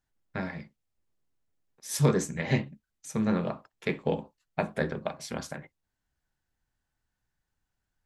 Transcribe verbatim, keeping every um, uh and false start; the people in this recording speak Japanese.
はい。そうですね。そんなのが結構あったりとかしましたね。